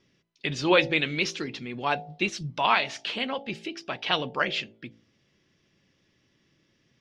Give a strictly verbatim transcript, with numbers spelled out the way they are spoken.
It has always been a mystery to me why this bias cannot be fixed by calibration.